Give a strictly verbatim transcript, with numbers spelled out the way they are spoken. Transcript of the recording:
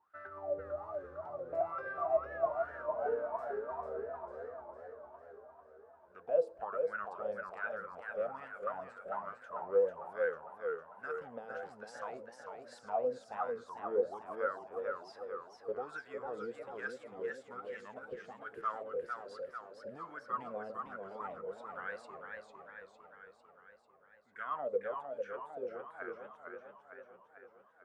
The best part of wintertime is gathering with family and friends to warm to a grilling fire. Nothing matches the sight, the sight, smell, and sounds of a real wood fire. For those of you who are used to yesteryear, yesteryear, and efficient wood fire places, the new wood burning line will surprise you. Gone are the motivations of wood fire.